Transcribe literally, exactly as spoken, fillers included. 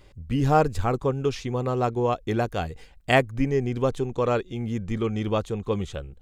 বিহার ঝাড়খণ্ড সীমানা লাগোয়া এলাকায় এক দিনে নির্বাচন করার ইঙ্গিত দিল নির্বাচন কমিশন